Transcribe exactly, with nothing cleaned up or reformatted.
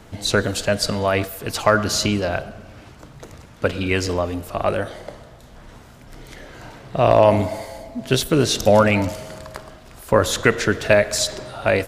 circumstance in life, it's hard to see that, but he is a loving Father. Um, just for this morning, for a scripture text, I